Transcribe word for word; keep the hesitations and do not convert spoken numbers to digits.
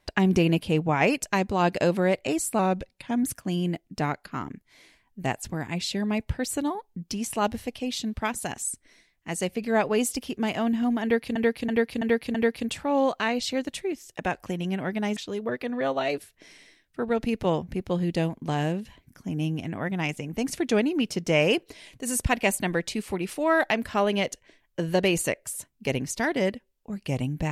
I'm Dana K. White. I blog over at a slob comes clean dot com. That's where I share my personal deslobification process. As I figure out ways to keep my own home under, under, under, under, under control, I share the truth about cleaning and organizing actually work in real life for real people, people who don't love cleaning and organizing. Thanks for joining me today. This is podcast number two forty-four. I'm calling it The Basics, Getting Started or Getting Back.